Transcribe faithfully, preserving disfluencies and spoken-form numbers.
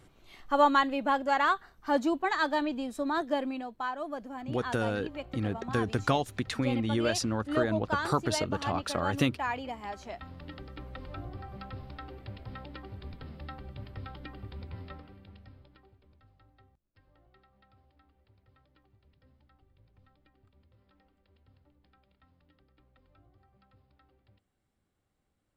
હવામાન વિભાગ દ્વારા હજુ પણ આગામી દિવસોમાં ગરમીનો પારો વધવાની આગાહી વ્યક્ત કરવામાં આવી છે. The gulf between the U S and North Korea and what the purpose of the talks are. I think ટાળી રહ્યા છે.